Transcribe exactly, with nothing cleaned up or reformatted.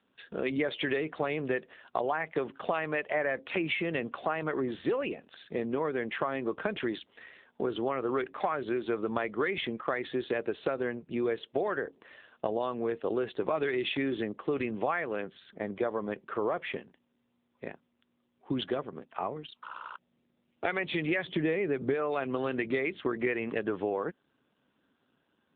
uh, yesterday claimed that a lack of climate adaptation and climate resilience in Northern Triangle countries was one of the root causes of the migration crisis at the southern U S border, along with a list of other issues, including violence and government corruption. Yeah. Whose government? Ours? I mentioned yesterday that Bill and Melinda Gates were getting a divorce.